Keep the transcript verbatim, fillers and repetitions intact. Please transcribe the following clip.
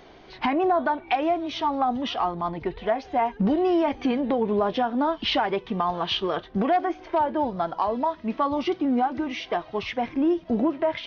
Həmin adam əgər nişanlanmış almanı götürərsə, bu niyyətin doğrulacağına işarə kimi anlaşılır. Burada istifadə olunan alma mifoloji dünya görüşdə xoşbəxtlik, uğur bəxş